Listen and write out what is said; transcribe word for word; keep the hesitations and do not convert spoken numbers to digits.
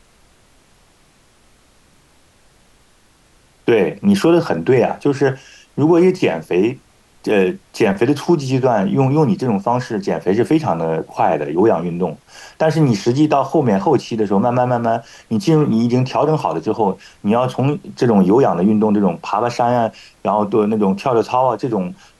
对，你说的很对啊，就是如果一减肥，呃，减肥的初级阶段用用你这种方式减肥是非常的快的有氧运动，但是你实际到后面后期的时候，慢慢慢慢，你进入你已经调整好了之后，你要从这种有氧的运动，这种爬爬山啊，然后做那种跳跳操啊，这种